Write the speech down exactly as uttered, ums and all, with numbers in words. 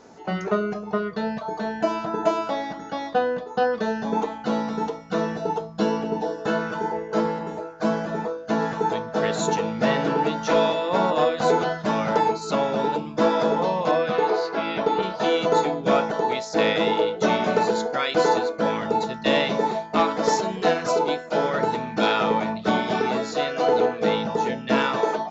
Christian men rejoice with heart and soul and voice. Give ye heed to what we say. Jesus Christ is born today. Oxen asked before him bow, and he is in the manger now.